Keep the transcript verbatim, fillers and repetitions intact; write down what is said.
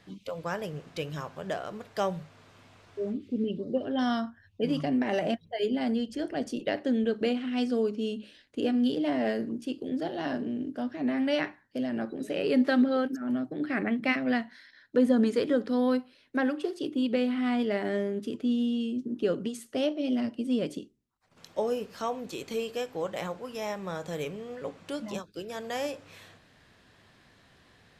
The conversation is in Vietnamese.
trong quá trình trình học nó đỡ mất công. Đúng thì mình cũng đỡ lo. Thế thì căn bản là em thấy là như trước là chị đã từng được bê hai rồi thì thì em nghĩ là chị cũng rất là có khả năng đấy ạ. Thế là nó cũng sẽ yên tâm hơn, nó nó cũng khả năng cao là bây giờ mình sẽ được thôi. Mà lúc trước chị thi bê hai là chị thi kiểu B-step hay là cái gì hả chị? Ôi không, chị thi cái của Đại học Quốc gia mà thời điểm lúc trước chị học cử nhân đấy.